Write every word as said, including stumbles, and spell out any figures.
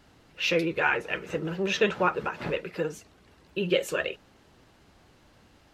show you guys everything. I'm just going to wipe the back of it because you get sweaty.